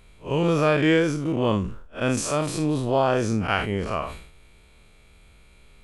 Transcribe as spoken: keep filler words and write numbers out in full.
Owen's idea is a good one, and Stephen was wise in backing it up.